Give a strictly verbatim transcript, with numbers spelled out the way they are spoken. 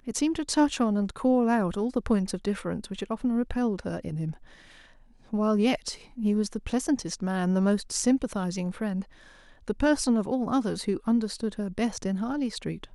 It seemed to touch on and call out all the points of difference which had often repelled her in him, while yet he was the pleasantest man, the most sympathizing friend, the person of all others who understood her best in Harley Street.